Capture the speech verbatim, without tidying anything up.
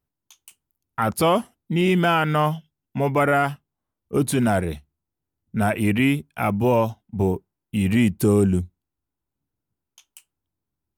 atọ n'ime anọ mụbara otu narị na iri abụọ bụ iri itoolu.